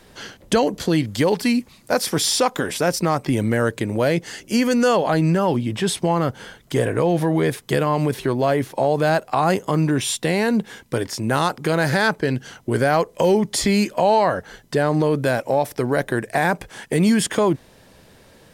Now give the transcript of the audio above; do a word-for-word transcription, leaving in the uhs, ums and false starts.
Don't plead guilty. That's for suckers. That's not the American way. Even though I know you just want to get it over with, get on with your life, all that. I understand, but it's not going to happen without O T R. Download that Off the Record app and use code